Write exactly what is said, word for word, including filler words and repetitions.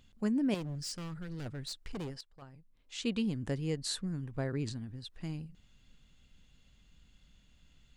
When the maiden saw her lover's piteous plight, she deemed that he had swooned by reason of his pain.